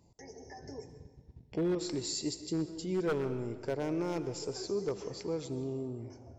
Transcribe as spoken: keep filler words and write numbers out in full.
После стентированной коронада сосудов осложнения.